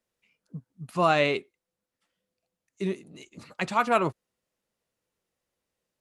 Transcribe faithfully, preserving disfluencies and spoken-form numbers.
But it, I talked about it